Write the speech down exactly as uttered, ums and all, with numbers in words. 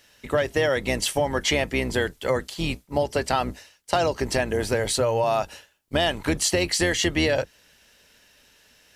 right there against former champions or, or key multi-time title contenders there. So, uh, man, good stakes there. Should be a